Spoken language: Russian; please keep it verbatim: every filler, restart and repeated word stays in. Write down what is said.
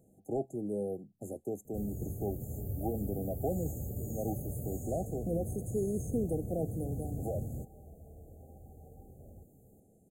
прокляли за то, что он не пришел Гондору на помощь, нарушил свою клятву. Ну, вообще, Исильдар проклял, да. Вот.